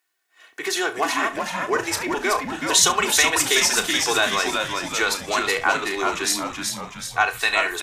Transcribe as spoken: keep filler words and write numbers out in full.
Because you're like, what happened? Where did these people go? There's so many famous cases of people that like just one day out of the blue, just out of thin air, just